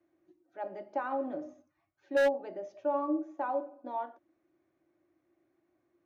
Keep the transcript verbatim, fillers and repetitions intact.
from the Taunus flow with a strong south-north